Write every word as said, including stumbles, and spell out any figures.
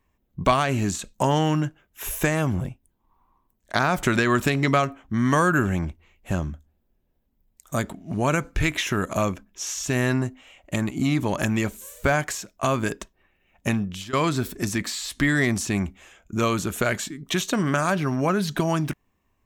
by his own family after they were thinking about murdering him. Like, what a picture of sin and evil and the effects of it. And Joseph is experiencing those effects. Just imagine what is going through